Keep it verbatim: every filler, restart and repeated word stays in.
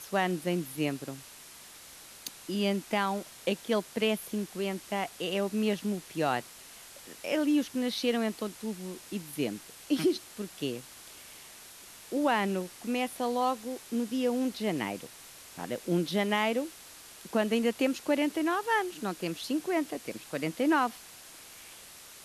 anos em dezembro. E então aquele pré-cinquenta é mesmo o pior. Ali os que nasceram entre outubro e dezembro. Isto porquê? O ano começa logo no dia um de janeiro. Ora, um de janeiro, quando ainda temos quarenta e nove anos, não temos cinquenta, temos quarenta e nove.